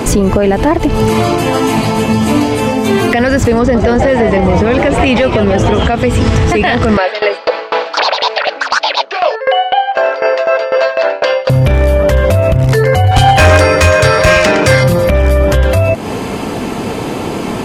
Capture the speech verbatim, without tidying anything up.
cinco de la tarde. Acá nos despedimos entonces desde el Museo del Castillo con nuestro cafecito. Sigan con más en la historia.